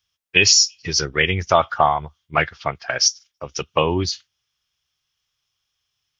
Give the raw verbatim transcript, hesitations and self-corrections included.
This is a Ratings dot com microphone test of the Bose